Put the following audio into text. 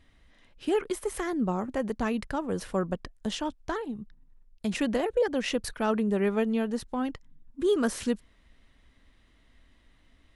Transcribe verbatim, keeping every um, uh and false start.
Here is the sandbar that the tide covers for but a short time. And should there be other ships crowding the river near this point, we must slip